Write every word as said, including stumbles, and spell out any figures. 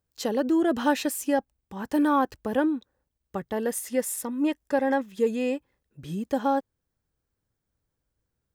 चलदूरभाषस्य पातनात् परं पटलस्य सम्यक्करणव्यये भीतः।